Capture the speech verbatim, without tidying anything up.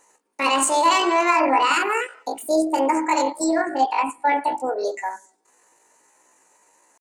Para llegar a Nueva Alborada existen dos colectivos de transporte público.